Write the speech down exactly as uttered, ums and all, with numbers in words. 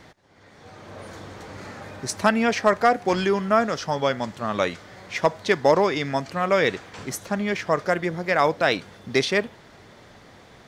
স্থানীয় সরকার, পল্লী উন্নয়ন ও সমবায় মন্ত্রণালয় সবচেয়ে বড় এই মন্ত্রণালয়ের স্থানীয় সরকার বিভাগের আওতায় দেশের